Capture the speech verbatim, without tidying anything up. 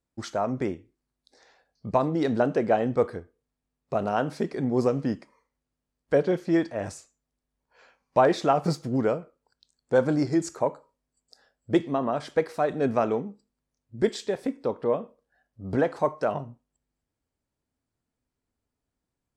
Buchstaben B. Bambi im Land der geilen Böcke. Bananenfick in Mosambik. Battlefield Ass. Beischlafes Bruder. Beverly Hills Cock. Big Mama Speckfalten in Wallung. Bitch der Fickdoktor. Black Hawk Down.